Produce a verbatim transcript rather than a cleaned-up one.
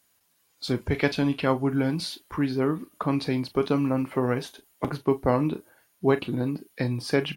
The Pecatonica Woodlands Preserve contains bottomland forest, oxbow pond, wetland and sedge beds.